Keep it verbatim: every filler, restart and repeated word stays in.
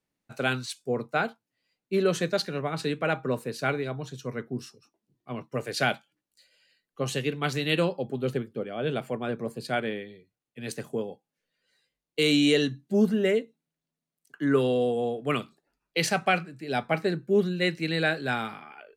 transportar y losetas que nos van a servir para procesar, digamos, esos recursos. Vamos, procesar. Conseguir más dinero o puntos de victoria, ¿vale? La forma de procesar eh, en este juego. E, y el puzzle, lo... Bueno, esa parte, la parte del puzzle tiene la, la,